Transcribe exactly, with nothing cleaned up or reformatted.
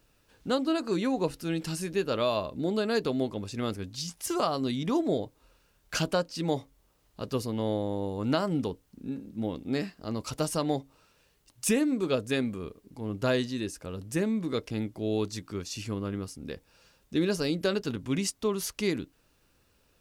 なんとなく用が普通に足せてたら問題ないと思うかもしれないんですけど、実はあの色も形もあとその難度もね、あの硬さも全部が全部この大事ですから、全部が健康軸指標になりますんで、で皆さんインターネットでブリストルスケール